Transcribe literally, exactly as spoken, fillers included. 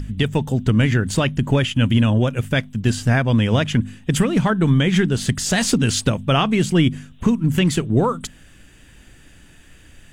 difficult to measure. It's like the question of, you know, what effect did this have on the election? It's really hard to measure the success of this stuff, but obviously Putin thinks it works.